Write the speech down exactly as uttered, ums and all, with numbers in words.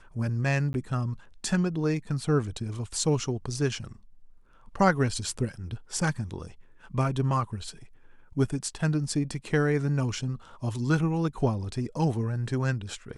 when men become timidly conservative of social position. Progress is threatened, secondly, by democracy, with its tendency to carry the notion of literal equality over into industry.